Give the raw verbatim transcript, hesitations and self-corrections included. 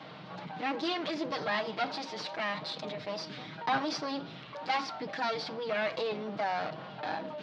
Our game is a bit laggy. That's just a scratch interface. Obviously, that's because we are in the um,